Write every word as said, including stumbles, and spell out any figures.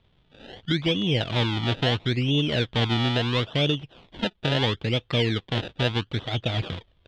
لجميع المسافرين القادمين من الخارج حتى لا يتلقوا لقاح كوفيد تسعة عشر.